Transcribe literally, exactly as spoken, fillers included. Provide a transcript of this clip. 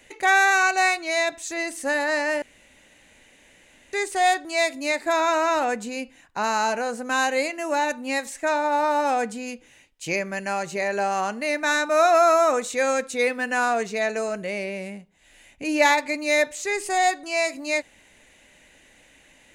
ale nie przysed. Przysed niech nie chodzi, a rozmaryn ładnie wschodzi. Ciemnozielony, mamusiu, ciemnozielony. Jak nie przysed niech nie